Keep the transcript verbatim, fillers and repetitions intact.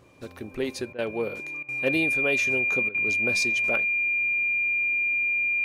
had completed their work. Any information uncovered was messaged back